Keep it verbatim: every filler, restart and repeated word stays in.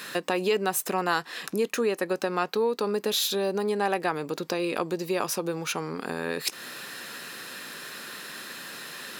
ta jedna strona nie czuje tego tematu, to my też no, nie nalegamy, bo tutaj obydwie osoby muszą...